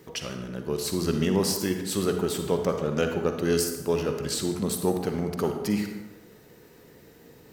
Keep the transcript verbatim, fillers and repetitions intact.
očajne, nego od suze milosti, suze koje su dotakle nekoga, to jest Božja prisutnost tog trenutka u tih